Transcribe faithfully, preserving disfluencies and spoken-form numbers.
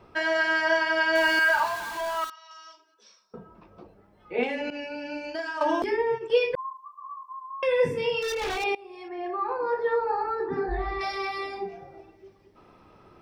इन्नहु जिनकी सीने में मौजूद है।